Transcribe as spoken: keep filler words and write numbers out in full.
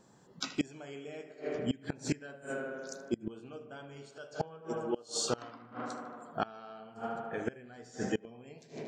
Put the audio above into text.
is my leg. You can see that it was not damaged at all. It was um, uh, a very nice debone.